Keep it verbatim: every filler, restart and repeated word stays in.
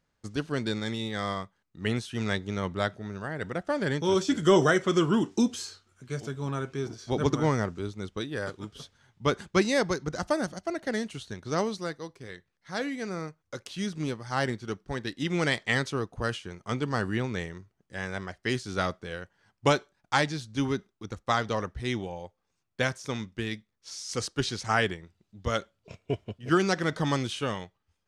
It's different than any uh, mainstream, like, you know, black woman writer. But I found that interesting. Well, she could go right for the root. Oops. I guess they're going out of business. Well, well they're going out of business, but yeah, oops. But but yeah, but but I found that I found it kind of interesting because I was like, okay, how are you gonna accuse me of hiding to the point that even when I answer a question under my real name and my face is out there, but I just do it with a five dollar paywall? That's some big suspicious hiding. But you're not gonna come on the show